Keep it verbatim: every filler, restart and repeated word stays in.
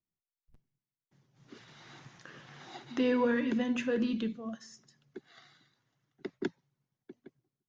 They were eventually divorced.